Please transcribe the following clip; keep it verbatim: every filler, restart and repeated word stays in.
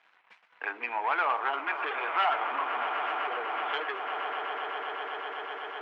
el mismo valor. Realmente es raro, ¿no?